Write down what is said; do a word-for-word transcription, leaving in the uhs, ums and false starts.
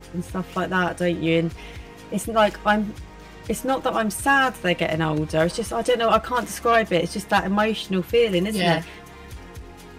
and stuff like that, don't you? And it's like I'm it's not that I'm sad they're getting older, it's just I don't know, I can't describe it, it's just that emotional feeling, isn't yeah. it?